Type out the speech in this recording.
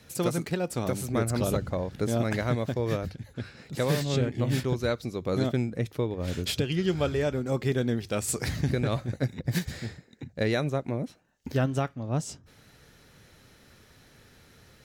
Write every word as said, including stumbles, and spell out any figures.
So was im Keller zu haben. Das ist mein Hamsterkauf. Das ja. ist mein geheimer Vorrat. Ich habe auch noch, noch eine Dose Erbsensuppe. Also ja. ich bin echt vorbereitet. Sterilium war leer und okay, dann nehme ich das. Genau. äh, Jan, sag mal was. Jan, sag mal was.